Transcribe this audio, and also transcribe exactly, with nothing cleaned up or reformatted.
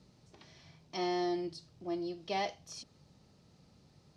And when you get